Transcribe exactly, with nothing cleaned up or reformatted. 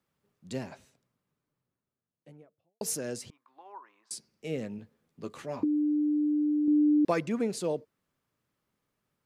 death. And yet Paul says he glories in the cross. By doing so,